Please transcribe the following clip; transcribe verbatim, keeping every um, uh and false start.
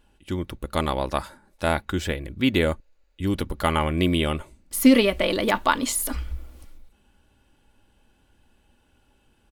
YouTube-kanavalta tämä kyseinen video. YouTube-kanavan nimi on Syrjäteillä Japanissa.